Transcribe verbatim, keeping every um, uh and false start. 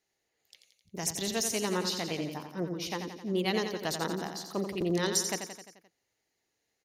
Després va ser la marxa lenta, angoixant, mirant a totes bandes, com criminals que